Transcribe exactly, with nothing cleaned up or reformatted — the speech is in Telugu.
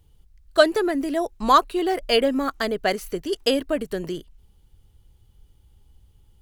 కొంతమందిలో మాక్యులర్ ఎడెమా అనే పరిస్థితి ఏర్పడుతుంది.